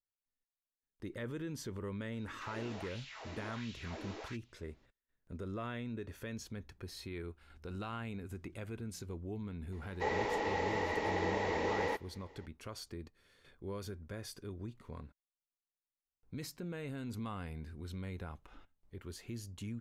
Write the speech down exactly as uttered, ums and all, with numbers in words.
The evidence of Romain Heilger damned him completely, and the line the defense meant to pursue, the line that the evidence of a woman who had admittedly lived an immoral life was not to be trusted, was at best a weak one. Mister Mahan's mind was made up. It was his duty